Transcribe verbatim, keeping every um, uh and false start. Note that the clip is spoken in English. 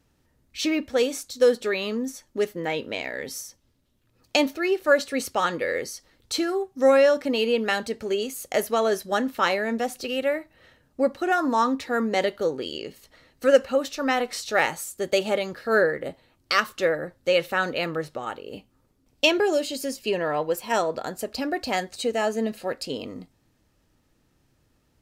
She replaced those dreams with nightmares. And three first responders, two Royal Canadian Mounted Police, as well as one fire investigator, were put on long-term medical leave for the post-traumatic stress that they had incurred after they had found Amber's body. Amber Lucius's funeral was held on September tenth, two thousand fourteen.